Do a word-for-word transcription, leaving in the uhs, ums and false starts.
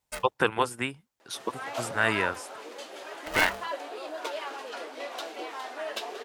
سبوت الموز دي سبوتة موز نية يا اسطى. يعني